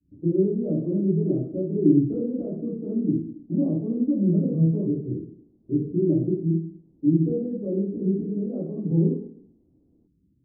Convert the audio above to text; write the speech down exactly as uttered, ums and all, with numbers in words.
ଯେତେବେଳେ ବି ଆପଣ ନିଜ ଲ୍ୟାପଟପ୍ରେ ଇଣ୍ଟରନେଟ୍ ଆକ୍ସେସ୍ କରନ୍ତି ମୁଁ ଆପଣଙ୍କ ମୁହଁରେ ହସ ଦେଖେ। ଏଥିରୁ ଲାଗୁଛି ଇଣ୍ଟରନେଟ୍ କନେକ୍ଟିଭିଟିକୁ ନେଇ ଆପଣ ବହୁତ